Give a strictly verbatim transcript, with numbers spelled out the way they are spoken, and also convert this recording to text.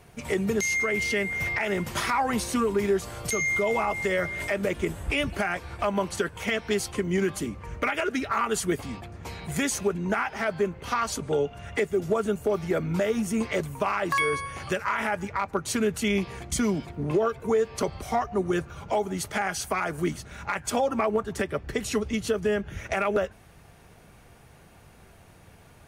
administration and empowering student leaders to go out there and make an impact amongst their campus community. But I got to be honest with you. This would not have been possible if it wasn't for the amazing advisors that I had the opportunity to work with, to partner with over these past five weeks. I told them I want to take a picture with each of them, and I let